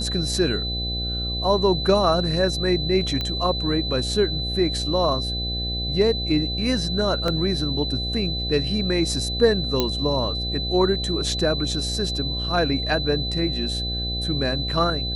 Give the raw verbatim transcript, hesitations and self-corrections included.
Let's consider. Although God has made nature to operate by certain fixed laws, yet it is not unreasonable to think that He may suspend those laws in order to establish a system highly advantageous to mankind.